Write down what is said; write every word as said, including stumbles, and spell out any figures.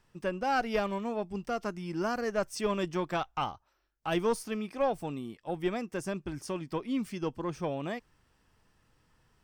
Tendaria a una nuova puntata di La Redazione Gioca A. Ai vostri microfoni, ovviamente sempre il solito infido procione.